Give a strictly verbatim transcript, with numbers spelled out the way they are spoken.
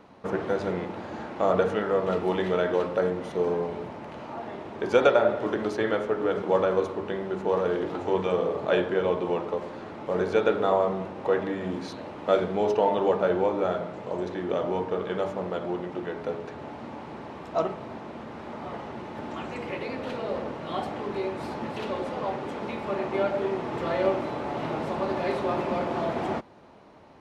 fitness and uh, definitely on my bowling when I got time. So it's just that I'm putting the same effort when what I was putting before I before the I P L or the World Cup. But it's just that now I'm quietly as more stronger what I was, and obviously I worked enough on my bowling to get that thing. Arun? I think heading into the last two games, is it also an opportunity for India to try out some of the guys who haven't got an opportunity?